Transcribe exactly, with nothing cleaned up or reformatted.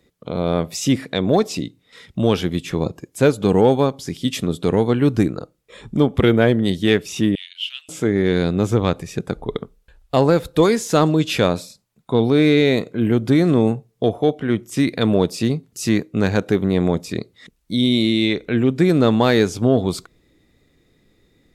е, всіх емоцій може відчувати, це здорова, психічно здорова людина. Ну, принаймні, є всі шанси називатися такою. Але в той самий час, коли людину охоплюють ці емоції, ці негативні емоції, і людина має змогу